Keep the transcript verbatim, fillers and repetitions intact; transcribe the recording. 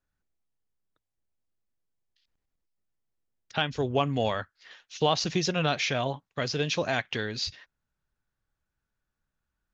Time for one more. Philosophies in a nutshell, presidential actors,